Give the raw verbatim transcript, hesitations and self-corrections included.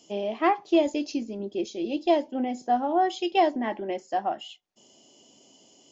هر کی از یه چیزی میکشه، یکی از دونسته هاش، یکی از ندونسته هاش.